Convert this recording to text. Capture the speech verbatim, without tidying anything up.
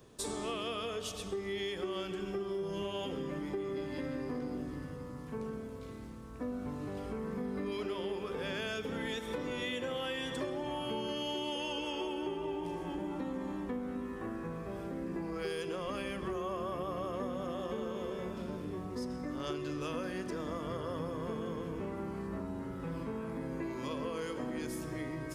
touched me unknowingly. You know everything I do. When I rise and lie down, you are with me